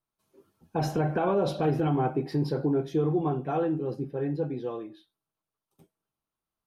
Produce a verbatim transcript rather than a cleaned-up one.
Es tractava d'espais dramàtics sense connexió argumental entre els diferents episodis.